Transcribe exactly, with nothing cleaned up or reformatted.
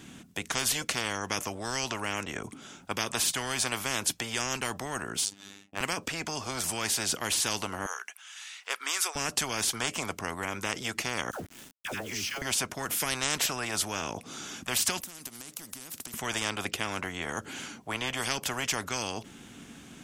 Because you care about the world around you, about the stories and events beyond our borders, and about people whose voices are seldom heard. It means a lot to us making the program that you care, and that you show your support financially as well. There's still time to make your gift before the end of the calendar year. We need your help to reach our goal.